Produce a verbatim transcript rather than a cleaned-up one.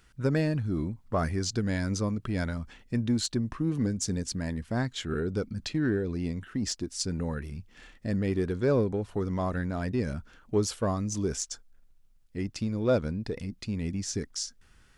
The man who, by his demands on the piano, induced improvements in its manufacture that materially increased its sonority and made it available for the modern idea, was Franz Liszt, eighteen eleven to eighteen eighty-six.